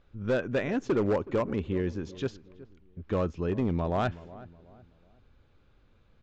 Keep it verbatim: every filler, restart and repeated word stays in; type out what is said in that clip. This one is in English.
The the answer to what got me here is it's just God's leading in my life.